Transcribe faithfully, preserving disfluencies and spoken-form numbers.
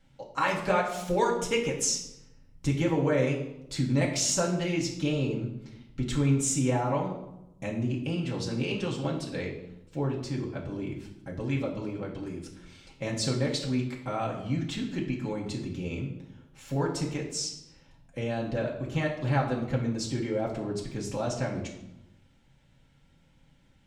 I've got four tickets to give away to next Sunday's game between Seattle and the Angels. And the Angels won today, four to two, I believe. I believe, I believe, I believe. And so next week, uh, you too could be going to the game. Four tickets. And uh, we can't have them come in the studio afterwards because the last time we